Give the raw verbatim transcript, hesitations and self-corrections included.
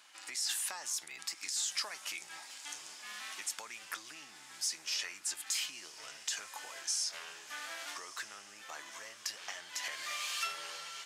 This phasmid is striking. Its body gleams in shades of teal and turquoise, broken only by red antennae.